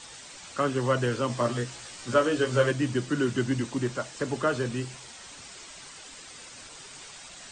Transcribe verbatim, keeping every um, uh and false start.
Quand je vois des gens parler, vous savez, je vous avais dit depuis le début du coup d'État. C'est pourquoi j'ai dit,